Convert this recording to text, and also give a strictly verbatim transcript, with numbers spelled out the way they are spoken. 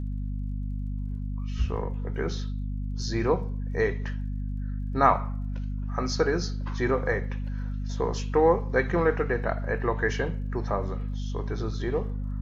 So it is zero eight. Now answer is zero eight. So store the accumulator data at location two thousand. So this is zero